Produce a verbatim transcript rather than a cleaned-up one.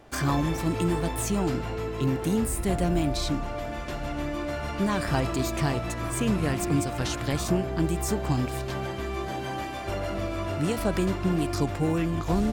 Raum von Innovation im Dienste der Menschen. Nachhaltigkeit sehen wir als unser Versprechen an die Zukunft. Wir verbinden Metropolen rund